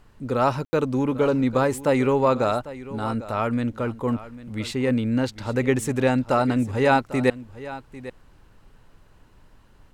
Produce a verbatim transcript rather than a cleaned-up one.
ಗ್ರಾಹಕರ್ ದೂರುಗಳನ್ ನಿಭಾಯಿಸ್ತಾ ಇರೋವಾಗ ನಾನ್ ತಾಳ್ಮೆನ್ ಕಳ್ಕೊಂಡ್ ವಿಷಯ ಇನ್ನಷ್ಟ್ ಹದಗೆಡಿಸಿದ್ರೆ ಅಂತ ನಂಗ್ ಭಯ ಆಗ್ತಿದೆ.